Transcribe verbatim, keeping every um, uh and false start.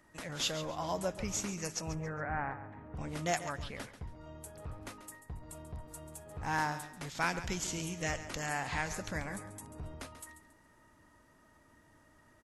It'll show all the P Cs that's on your uh, on your network here. Uh, you find a P C that uh, has the printer.